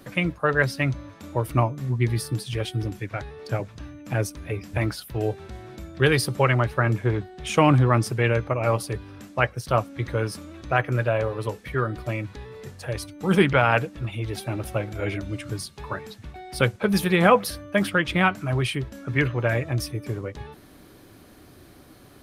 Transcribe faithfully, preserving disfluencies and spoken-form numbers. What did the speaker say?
working, progressing, or if not, we'll give you some suggestions and feedback to help as a thanks for really supporting my friend who, Sean, who runs Subito. But I also like the stuff because back in the day where it was all pure and clean, it tastes really bad, and he just found a flavored version, which was great. So hope this video helped. Thanks for reaching out, and I wish you a beautiful day and see you through the week.